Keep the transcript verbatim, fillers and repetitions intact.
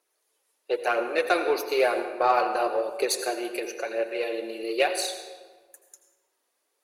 Eta honetan guztian ba al dago kezkarik Euskal Herriaren ideiaz?